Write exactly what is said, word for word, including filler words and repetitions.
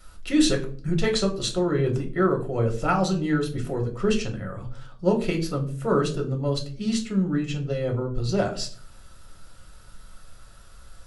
Cusick, who takes up the story of the Iroquois a thousand years before the Christian era, locates them first in the most eastern region they ever possessed,